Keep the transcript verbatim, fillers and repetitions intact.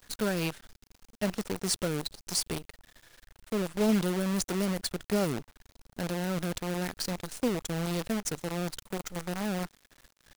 was grave, emphatically disposed to speak, full of wonder when Mister Lennox would go, and allow her to relax into thought on the events of the last quarter of an hour,